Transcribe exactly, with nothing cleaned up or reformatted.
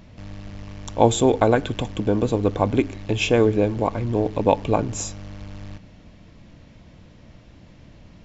Also, I like to talk to members of the public and share with them what I know about plants.